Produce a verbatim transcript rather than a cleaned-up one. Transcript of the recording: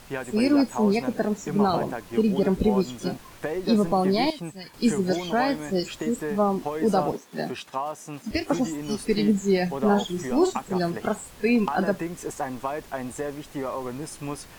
фиксируется некоторым сигналом, триггером привычки, и выполняется и завершается чувством удовольствия. Теперь, пожалуйста, переведи нашим слушателям простым, адаптивным